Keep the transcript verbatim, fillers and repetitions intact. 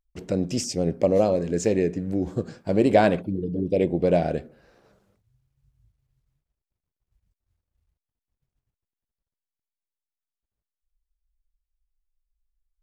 importantissima nel panorama delle serie T V americane e quindi l'ho dovuta recuperare.